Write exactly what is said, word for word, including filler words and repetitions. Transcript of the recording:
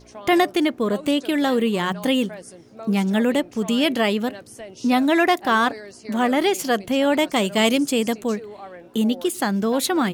പട്ടണത്തിന് പുറത്തേക്കുള്ള ഒരു യാത്രയിൽ ഞങ്ങളുടെ പുതിയ ഡ്രൈവർ ഞങ്ങളുടെ കാർ വളരെ ശ്രദ്ധയോടെ കൈകാര്യം ചെയ്തപ്പോൾ എനിക്ക് സന്തോഷമായി.